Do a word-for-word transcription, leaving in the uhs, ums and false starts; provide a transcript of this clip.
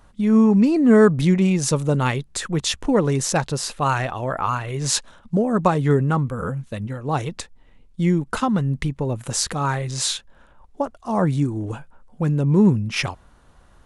You meaner beauties of the night, which poorly satisfy our eyes, more by your number than your light, you common people of the skies, what are you when the moon shall